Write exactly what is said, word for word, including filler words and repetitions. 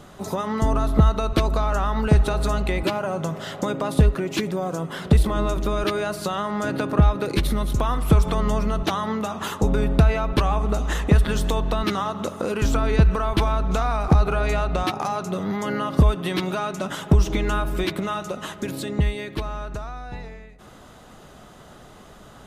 Хлам, ну раз надо, то карам. Летят звонки городом, мой посыл кричит двором. This my life творю я сам, это правда, it's not spam. Все, что нужно там, да, убитая правда. Если что-то надо, решает бравада. Адра я до ада, мы находим гада. Пушки нафиг надо, мир ценнее клада.